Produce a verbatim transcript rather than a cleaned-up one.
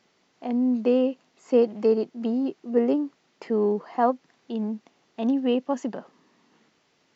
and they said they'd be willing to help in any way possible